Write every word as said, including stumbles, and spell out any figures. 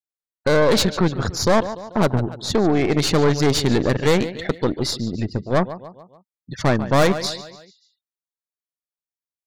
آه ايش الكود باختصار؟ هذا هو. سوي initialization للاري، تحط الاسم اللي تبغاه define byte